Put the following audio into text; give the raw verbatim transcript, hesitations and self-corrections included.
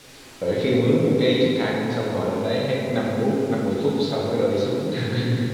Rồi khi mướn một cái chiếc khăn xong rồi đấy hết năm phút năm mươi phút xong mới rồi đi xuống